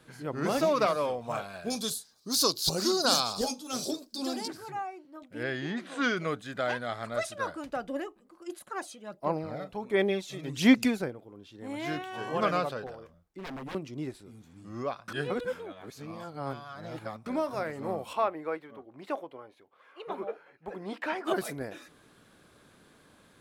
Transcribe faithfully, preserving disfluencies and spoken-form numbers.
いや嘘だろお前。本当です。嘘つくな。本当なんです。本当なんです。どれぐらいのえいつの時代の話だ。福島君とはどれいつから知り合ったの？あの東京 エヌエスシー でじゅうきゅうさいの頃に知り合いました。今何歳だよ。今もうよんじゅうにです。うわ。熊谷の歯磨いてるとこ見たことないんですよ。僕僕にかいぐらいですね。